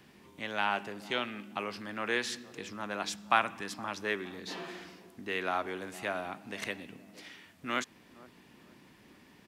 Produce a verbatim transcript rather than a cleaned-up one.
en la atención a los menores, que es una de las partes más débiles de la violencia de género. No es